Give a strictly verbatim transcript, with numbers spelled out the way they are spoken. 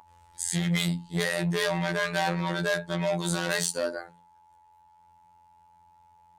سی بی یه عده اومدن در مورد به ما گزارش دادن.